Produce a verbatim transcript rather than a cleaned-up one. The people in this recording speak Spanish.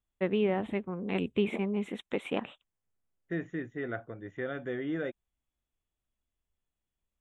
de vida, según él dicen, es especial. Sí, sí, sí, las condiciones de vida